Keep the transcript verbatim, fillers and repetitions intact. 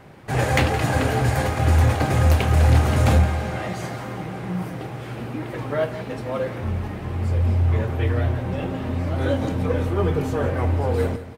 Nice. Take a breath, gets water. So we have a big run. I was really concerned how poor we are.